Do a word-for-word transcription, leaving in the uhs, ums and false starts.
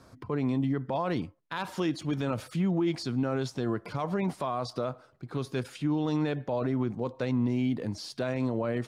putting into your body. Athletes within a few weeks have noticed they're recovering faster because they're fueling their body with what they need and staying away